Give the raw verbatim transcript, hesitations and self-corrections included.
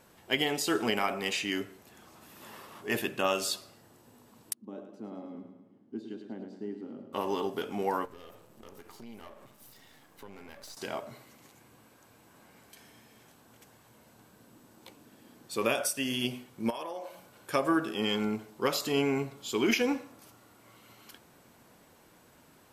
Again, certainly not an issue if it does, but um, this just kind of saves a, a little bit more of the, of the cleanup from the next step. So that's the model covered in rusting solution.